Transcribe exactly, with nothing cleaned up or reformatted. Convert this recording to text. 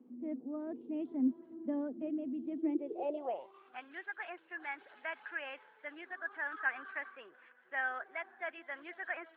world nations, though they may be different in any way. And musical instruments that create the musical tones are interesting. So let's study the musical instruments.